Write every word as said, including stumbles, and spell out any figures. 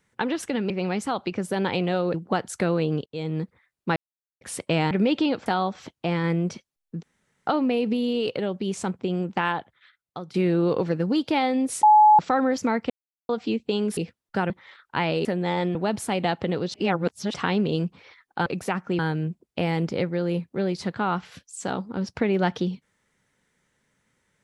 I'm just going to make it myself because then I know what's going in my projects and making it myself. And oh, maybe it'll be something that I'll do over the weekends, farmers market, a few things. Got a, I and then website up, and it was yeah, timing uh, exactly, um, and it really really took off. So I was pretty lucky.